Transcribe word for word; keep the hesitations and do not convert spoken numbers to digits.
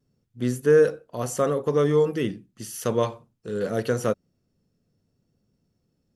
Bizde hastane o kadar yoğun değil. Biz sabah e, erken saat